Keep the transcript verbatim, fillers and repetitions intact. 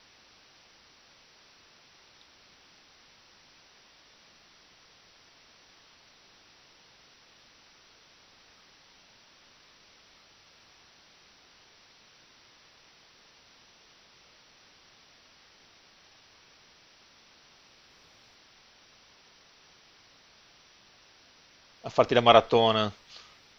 A farti la maratona.